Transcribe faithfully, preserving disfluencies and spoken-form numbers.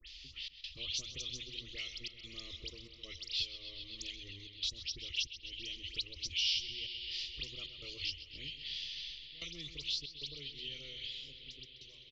Ale snad teraz nebudeme žiadnym porovnávať konšpiračnými médiami, ktoré vlastne šíria program teórií. Guardian proste v dobrej viere